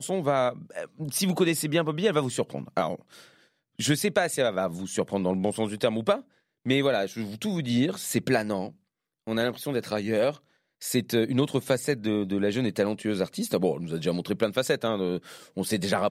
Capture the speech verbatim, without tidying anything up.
chanson va, si vous connaissez bien Bobby, elle va vous surprendre. Alors, je sais pas si elle va vous surprendre dans le bon sens du terme ou pas, mais voilà, je vais tout vous dire, c'est planant, on a l'impression d'être ailleurs, c'est une autre facette de, de la jeune et talentueuse artiste. Bon, elle nous a déjà montré plein de facettes, hein, de, on s'est déjà